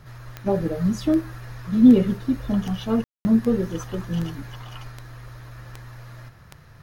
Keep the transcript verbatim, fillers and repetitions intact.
Lors de leur mission, Billy et Ricky prennent en charge de nombreuses espèces d'animaux.